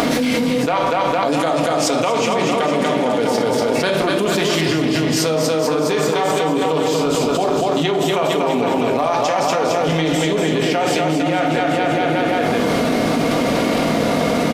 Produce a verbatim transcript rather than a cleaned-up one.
Da, da, da. Adică, să dau și medicamentul compensat. Pentru tuse și juni. Să plătesc absolut tot, să suport eu statul la această dimensiune de șase miliarde.